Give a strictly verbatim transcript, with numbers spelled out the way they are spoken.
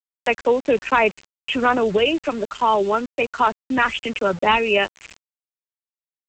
suspects also tried to run away from the car once their car smashed into a barrier.